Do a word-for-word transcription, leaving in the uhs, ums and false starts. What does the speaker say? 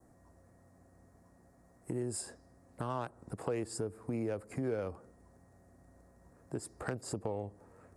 It is not the place of we of Q O. This principle